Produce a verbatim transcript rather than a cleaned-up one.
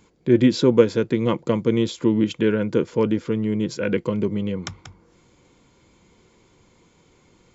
they did so by setting up companies through which they rented four different units at the condominium